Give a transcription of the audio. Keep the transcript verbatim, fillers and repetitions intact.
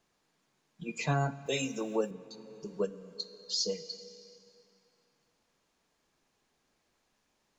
You can't be the wind, the wind said.